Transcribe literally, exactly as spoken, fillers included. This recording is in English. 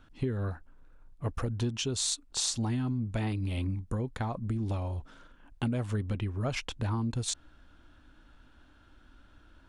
Here, a prodigious slam-banging broke out below, and everybody rushed down to